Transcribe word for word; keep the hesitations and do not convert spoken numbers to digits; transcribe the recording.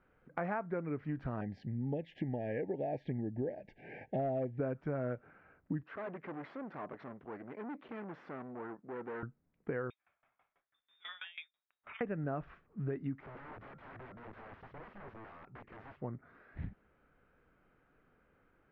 I have done it a few times, much to my everlasting regret, uh, that uh, we've tried to cover some topics on polygamy, and we can with some where, where they're, they're high enough that you can... Because this one...